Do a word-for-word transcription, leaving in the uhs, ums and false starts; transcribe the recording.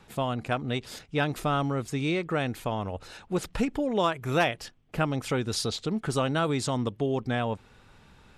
Fine company. Young Farmer of the Year Grand Final. With people like that coming through the system, because I know he's on the board now of